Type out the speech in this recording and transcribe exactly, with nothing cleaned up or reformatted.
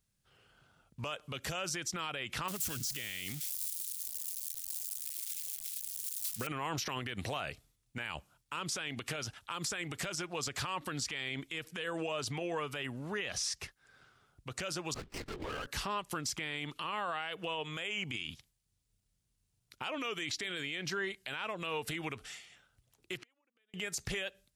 But because it's not a conference game, Brennan Armstrong didn't play. Now, I'm saying because I'm saying because it was a conference game, if there was more of a risk, because it was if it were a conference game, all right, well, maybe. I don't know the extent of the injury, and I don't know if he would have if it would have been against Pitt